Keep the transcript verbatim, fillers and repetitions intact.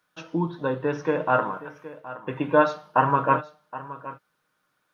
utz daitezke armak, etikaz armak hartzea.